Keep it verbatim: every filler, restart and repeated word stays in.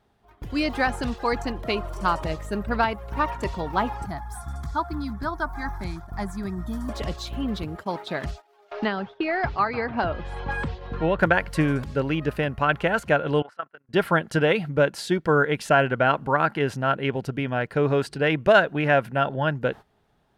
We address important faith topics and provide practical life tips, helping you build up your faith as you engage a changing culture. Now, here are your hosts. Well, welcome back to the Lead Defend podcast. Got a little something different today, but super excited about. Brock is not able to be my co-host today, but we have not one, but